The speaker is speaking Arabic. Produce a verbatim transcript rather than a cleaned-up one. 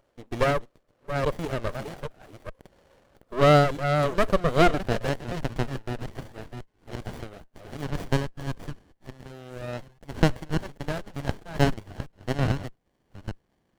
في بلاد وفيها مغارب وهناك مغارب